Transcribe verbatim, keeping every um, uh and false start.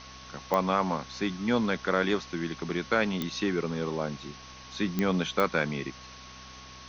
Панама, Соединенное Королевство Великобритании и Северной Ирландии, Соединенные Штаты Америки.